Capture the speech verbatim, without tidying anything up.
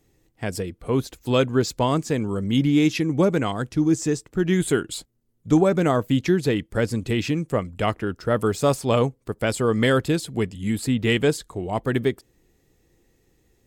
has a post-flood response and remediation webinar to assist producers. The webinar features a presentation from Doctor Trevor Suslow, Professor Emeritus with U C Davis Cooperative Ex-